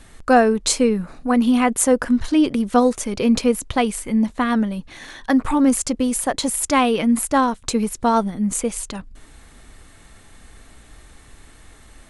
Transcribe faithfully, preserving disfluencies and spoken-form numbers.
go, too, when he had so completely vaulted into his place in the family and promised to be such a stay and staff to his father and sister.